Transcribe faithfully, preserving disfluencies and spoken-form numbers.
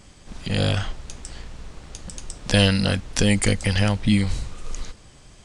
Yeah, then I think I can help you.